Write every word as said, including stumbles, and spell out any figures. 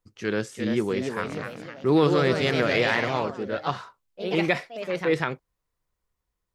觉得习以为常。如果说你今天没有 A I 的话，我觉得啊，应该非常